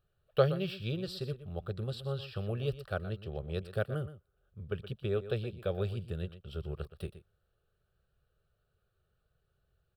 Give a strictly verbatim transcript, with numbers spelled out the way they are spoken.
تۄہہِ نِش ییہِ نہٕ صرف مقدمس منٛز شمولیت کرنٕچ وۄمید کرنہٕ بلکہ پیٚیَو تۄہہِ گوٲہی دِنٕچ ضروٗرت تہِ۔